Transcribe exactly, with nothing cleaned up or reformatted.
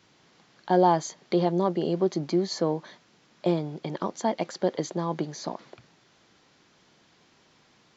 alas they have not been able to do so and an outside expert is now being sought